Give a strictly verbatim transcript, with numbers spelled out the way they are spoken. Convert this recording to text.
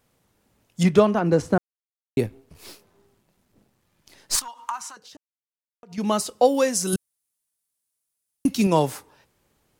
You don't understand here. So as a child, you must always live thinking of